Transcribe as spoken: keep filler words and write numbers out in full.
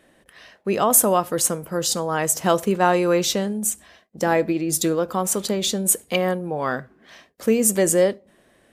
We also offer some personalized health evaluations, diabetes doula consultations, and more. Please visit